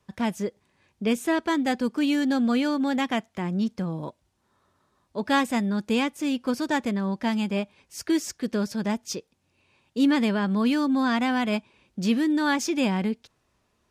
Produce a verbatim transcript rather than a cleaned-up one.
数、レッサーパンダ特有の模様もなかったに頭。お母さんの手厚い子育てのおかげですくすくと育ち、今では模様も現れ、自分の足で歩き、